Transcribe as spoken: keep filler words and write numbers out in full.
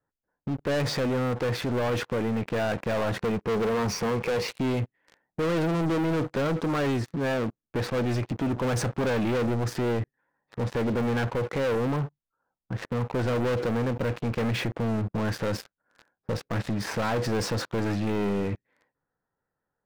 um teste ali, um teste lógico ali, né, que é a, que é a lógica de programação, que acho que eu mesmo não domino tanto, mas, né, o pessoal diz que tudo começa por ali, ali você consegue dominar qualquer uma. Acho que é uma coisa boa também, né, para quem quer mexer com, com essas, essas partes de sites, essas coisas de